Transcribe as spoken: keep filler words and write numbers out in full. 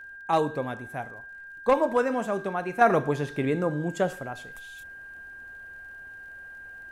automatizarlo. ¿Cómo podemos automatizarlo? Pues escribiendo muchas frases.